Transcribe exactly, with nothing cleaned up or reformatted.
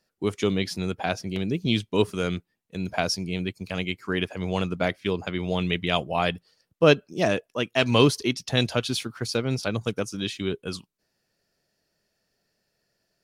with Joe Mixon in the passing game, and they can use both of them in the passing game. They can kind of get creative, having one in the backfield and having one maybe out wide. But yeah, like at most eight to ten touches for Chris Evans. I don't think that's an issue as